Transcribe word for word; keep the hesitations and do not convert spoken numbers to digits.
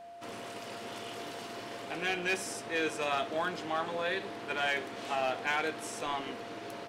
And then this is uh, orange marmalade that I've uh, added some